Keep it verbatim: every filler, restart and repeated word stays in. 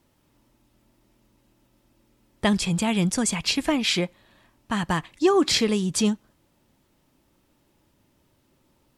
当全家人坐下吃饭时，爸爸又吃了一惊。